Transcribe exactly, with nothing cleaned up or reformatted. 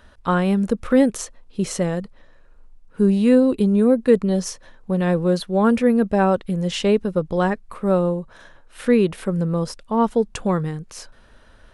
"I am the prince," he said, "who you, in your goodness, when I was wandering about in the shape of a black crow, freed from the most awful torments."